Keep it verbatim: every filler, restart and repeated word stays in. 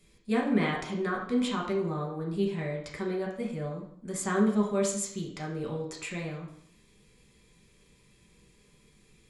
Young Matt had not been chopping long when he heard, coming up the hill, the sound of a horse's feet on the old trail.